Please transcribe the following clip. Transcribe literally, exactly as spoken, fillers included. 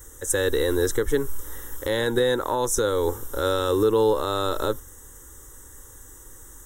I said in the description. And then also a little uh, up